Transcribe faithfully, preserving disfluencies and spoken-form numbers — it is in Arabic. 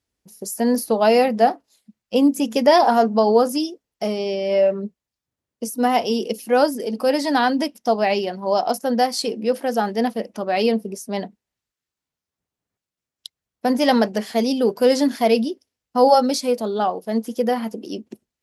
في السن الصغير ده، انتي كده هتبوظي آم، اسمها ايه، افراز الكولاجين عندك طبيعيا. هو اصلا ده شيء بيفرز عندنا في طبيعيا في جسمنا. فانتي لما تدخلي له كولاجين خارجي هو مش هيطلعه، فانتي كده هتبقي